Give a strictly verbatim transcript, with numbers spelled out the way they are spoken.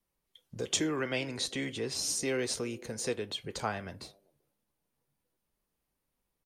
The two remaining Stooges seriously considered retirement.